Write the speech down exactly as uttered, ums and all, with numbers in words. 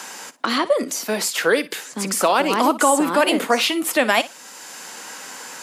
I haven't. First trip. It's exciting. Oh, God, we've got impressions to make.